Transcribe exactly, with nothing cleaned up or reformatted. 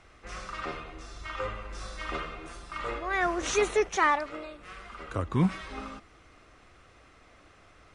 Moje uši su čarobne. Kako?